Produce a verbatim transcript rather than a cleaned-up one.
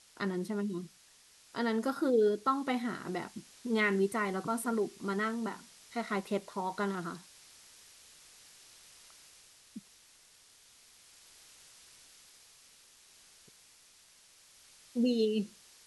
อันนั้นใช่ไหมคะอันนั้นก็คือต้องไปหาแบบงานวิจัยแล้วก็สรุปมานั่งแบบคล้ายๆเท็ดทอล์กกันนะคะดี